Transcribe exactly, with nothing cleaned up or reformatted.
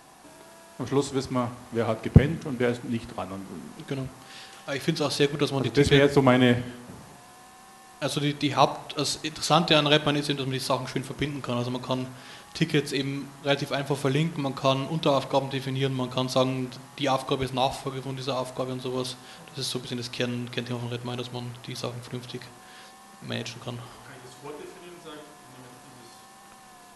Am Schluss wissen wir, wer hat gepennt und wer ist nicht dran. Und genau. Aber ich finde es auch sehr gut, dass man also die... Das wäre jetzt so meine... Also die, die Haupt, das Interessante an Redmine ist eben, dass man die Sachen schön verbinden kann. Also man kann Tickets eben relativ einfach verlinken, man kann Unteraufgaben definieren, man kann sagen, die Aufgabe ist Nachfolge von dieser Aufgabe und sowas. Das ist so ein bisschen das Kern, Kernthema von Redmine, dass man die Sachen vernünftig managen kann. Kann ich das vordefinieren und sagen,